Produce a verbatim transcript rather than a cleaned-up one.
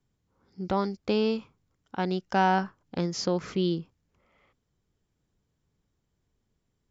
Daunte Anika and Sophie